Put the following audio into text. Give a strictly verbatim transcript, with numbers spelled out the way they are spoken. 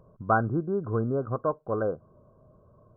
বান্ধি দি ঘৈণীয়েকহঁতক ক'লে,